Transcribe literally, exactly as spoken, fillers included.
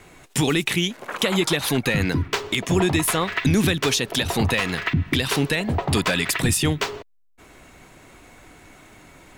Pour l'écrit, cahier Clairefontaine. Et pour le dessin, nouvelle pochette Clairefontaine. Clairefontaine, totale expression.